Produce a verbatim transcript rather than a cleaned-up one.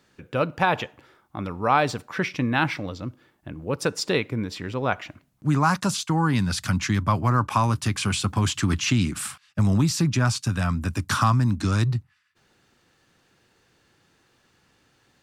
Doug Padgett on the rise of Christian nationalism and what's at stake in this year's election. We lack a story in this country about what our politics are supposed to achieve. And when we suggest to them that the common good